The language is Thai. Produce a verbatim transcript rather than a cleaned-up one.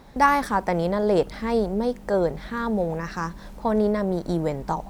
ได้ค่ะแต่นี้น่ะเลทให้ไม่เกินห้าโมงนะคะเพราะนี้น่ะมีอีเวนต์ต่อ